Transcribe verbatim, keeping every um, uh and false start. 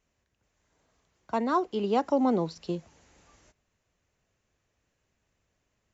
канал илья колмановский